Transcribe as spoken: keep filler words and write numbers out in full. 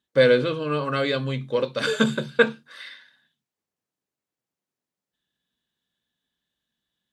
Pero eso es una una vida muy corta.